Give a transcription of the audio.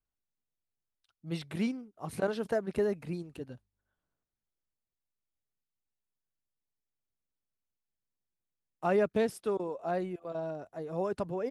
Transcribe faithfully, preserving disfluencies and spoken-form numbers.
مش جرين، اصل انا شفتها قبل كده جرين كده. ايوه بيستو، ايوه ايوه. هو طب هو ايه